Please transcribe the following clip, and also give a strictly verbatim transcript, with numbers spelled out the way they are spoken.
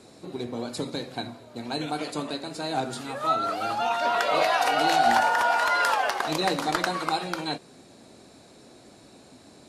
Boleh bawa contekan. Yang lain pakai contekan, saya harus ngafal. Ya. Oh, ini, ini kami kan kemarin mengajar.